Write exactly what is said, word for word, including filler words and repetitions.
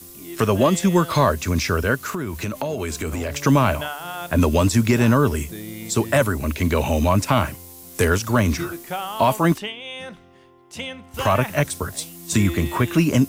For the ones who work hard to ensure their crew can always go the extra mile, and the ones who get in early so everyone can go home on time, there's Grainger, offering product experts so you can quickly and